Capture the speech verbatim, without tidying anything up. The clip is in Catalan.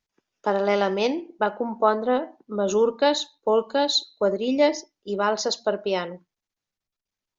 Paral·lelament, va compondre masurques, polques, quadrilles i valses per piano.